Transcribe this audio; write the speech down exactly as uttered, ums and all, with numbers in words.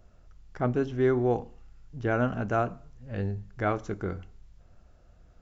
Compassvale Walk Jalan Adat and Gul Circle